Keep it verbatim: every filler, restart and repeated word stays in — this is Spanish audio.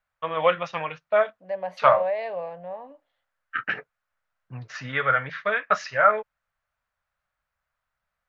no me vuelvas a molestar. Demasiado Chao. ego, ¿no? Sí, para mí fue demasiado.